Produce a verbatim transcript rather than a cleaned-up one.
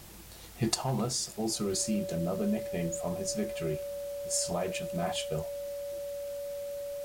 Thomas also received another nickname from his victory, the Sledge of Nashville.